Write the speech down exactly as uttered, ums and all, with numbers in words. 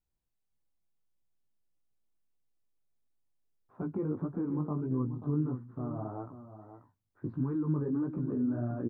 فاكر فاكر المطعم اللي وديته لنا في في اسمه ايه اللي هم بيعملوا لك ال- ال-